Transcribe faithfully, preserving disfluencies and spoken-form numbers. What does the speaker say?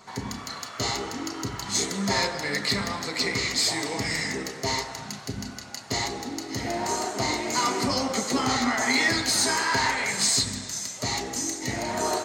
Let me complicate you. I'll poke upon my insides.